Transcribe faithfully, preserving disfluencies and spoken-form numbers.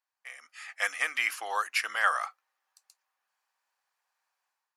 and Hindi for chimera.